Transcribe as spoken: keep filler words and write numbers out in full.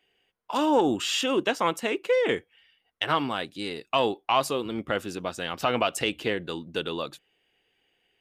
Oh, shoot, that's on Take Care. And I'm like, yeah. Oh, also, let me preface it by saying I'm talking about Take Care, the, the deluxe.